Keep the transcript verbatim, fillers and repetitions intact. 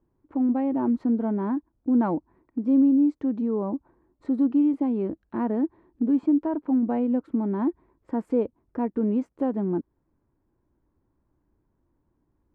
फंबाय रामचन्द्रनआ उनाव जेमिनी स्टुडिय'आव सुजुगिरि जायो आरो दुइसिनथार फंबाय लक्ष्मणआ सासे कार्टुनिस्ट जादोंमोन।